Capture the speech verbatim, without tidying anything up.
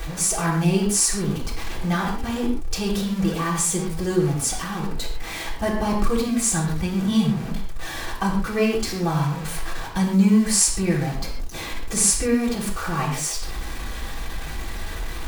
are made sweet not by taking the acid fluids out, but by putting something in. A great love, a new spirit, the Spirit of Christ.